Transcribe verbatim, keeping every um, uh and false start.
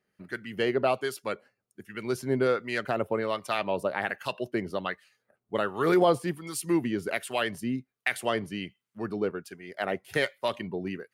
I could be vague about this, but if you've been listening to me on Kind of Funny a long time, I was like, I had a couple things. I'm like, what I really want to see from this movie is X, Y, and Z. X, Y, and Z were delivered to me, and I can't fucking believe it.